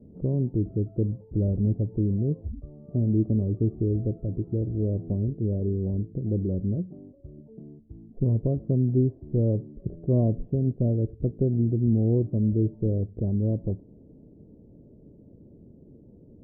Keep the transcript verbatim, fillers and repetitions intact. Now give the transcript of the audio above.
scroll to check the blurriness of the image, and you can also save that particular uh, point where you want the blurriness. So apart from these uh, extra options, I have expected a little more from this uh, camera